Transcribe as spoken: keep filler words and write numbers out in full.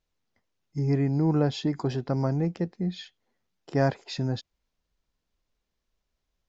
Η Ειρηνούλα σήκωσε τα μανίκια της και άρχισε να